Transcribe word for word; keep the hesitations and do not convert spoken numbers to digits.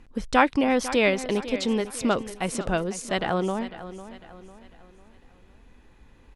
With dark, narrow stairs and a kitchen that smokes, I suppose, said Eleanor.